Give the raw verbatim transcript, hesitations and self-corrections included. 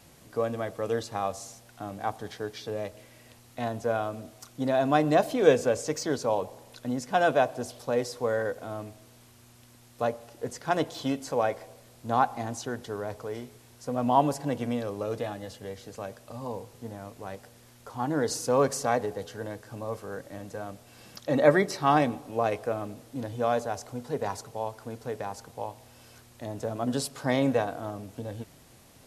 go into my brother's house um, after church today. And, um, you know, and my nephew is uh, six years old. And he's kind of at this place where, um, like, it's kind of cute to, like, not answer directly. So my mom was kind of giving me the lowdown yesterday. She's like, oh, you know, like, Connor is so excited that you're going to come over. And um, and every time, like, um, you know, he always asks, can we play basketball? Can we play basketball? And um, I'm just praying that, um, you know, he